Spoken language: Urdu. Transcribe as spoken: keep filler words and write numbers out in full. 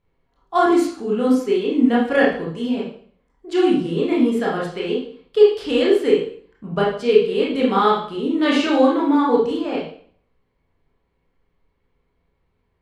اور اسکولوں سے نفرت ہوتی ہے جو یہ نہیں سمجھتے کہ کھیل سے بچے کے دماغ کی نشو و نما ہوتی ہے۔